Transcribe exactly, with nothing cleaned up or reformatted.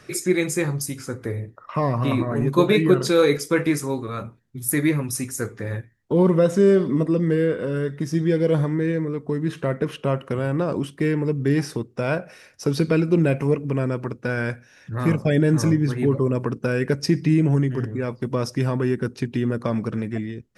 Experience से हम सीख सकते हैं हाँ हाँ कि हाँ, ये उनको तो है भी ही यार। कुछ एक्सपर्टीज होगा, उससे भी हम सीख सकते हैं। और वैसे मतलब मैं अ, किसी भी अगर हमें मतलब कोई भी स्टार्टअप स्टार्ट कर रहा है ना, उसके मतलब बेस होता है। सबसे पहले तो नेटवर्क बनाना पड़ता है। हाँ फिर हाँ, फाइनेंशियली भी वही सपोर्ट बात। होना पड़ता है, एक अच्छी टीम होनी पड़ती है हम्म। आपके पास कि हाँ भाई एक अच्छी टीम है काम करने के लिए।